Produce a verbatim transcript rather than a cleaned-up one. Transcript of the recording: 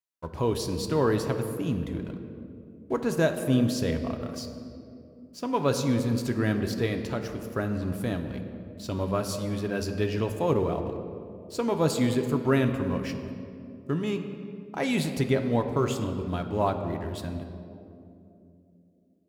Our posts and stories have a theme to them. What does that theme say about us? Some of us use Instagram to stay in touch with friends and family. Some of us use it as a digital photo album. Some of us use it for brand promotion. For me, I use it to get more personal with my blog readers and